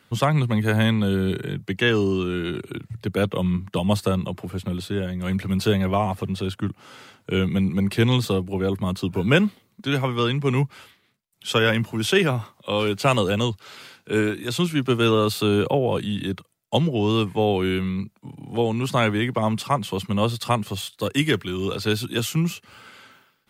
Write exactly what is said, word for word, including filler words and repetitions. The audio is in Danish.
Nu sagtens, man kan have en øh, begavet øh, debat om dommerstand og professionalisering og implementering af V A R for den sags skyld. Øh, men, men kendelser bruger vi alt meget tid på. Men det har vi været inde på nu, så jeg improviserer og øh, tager noget andet. Øh, jeg synes, vi bevæger os øh, over i et område, hvor, øh, hvor nu snakker vi ikke bare om transfers, men også transfers, der ikke er blevet. Altså, jeg, jeg synes,